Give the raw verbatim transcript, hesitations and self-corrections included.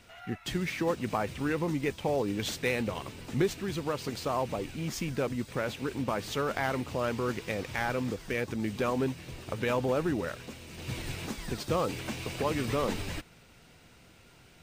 You're too short, you buy three of them, you get tall, you just stand on them. Mysteries of Wrestling Solved by E C W Press, written by Sir Adam Kleinberg and Adam the Phantom Newdelman, available everywhere. It's done. The plug is done.